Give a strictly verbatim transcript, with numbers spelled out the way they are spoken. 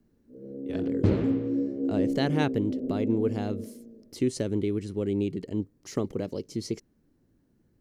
Yeah, Arizona. Uh, if that happened, Biden would have two seventy, which is what he needed, and Trump would have like two sixty.